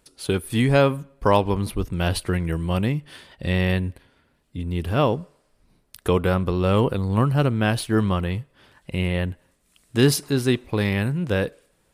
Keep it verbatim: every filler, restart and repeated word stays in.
So if you have problems with mastering your money and you need help, go down below and learn how to master your money. And this is a plan that